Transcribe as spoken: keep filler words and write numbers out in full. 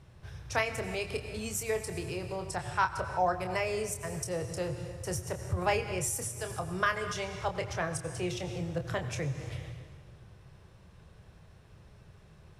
trying to make it easier to be able to have to organize and to, to, to, to provide a system of managing public transportation in the country.